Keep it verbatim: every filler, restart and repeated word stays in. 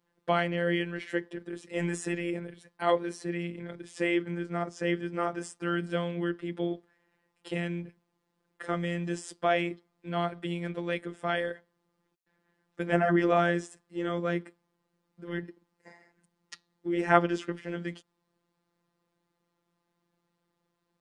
binary and restrictive. There's in the city and there's out of the city. You know, there's safe and there's not safe. There's not this third zone where people can come in despite not being in the lake of fire. But then I realized, you know, like, we have a description of the